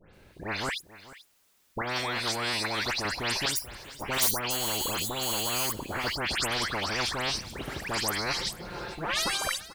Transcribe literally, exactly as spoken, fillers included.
Ways away and want to get their attention. Followed by blowing a, uh, blowing a loud, high-pitched call we call a hailstorm. Sounds like this.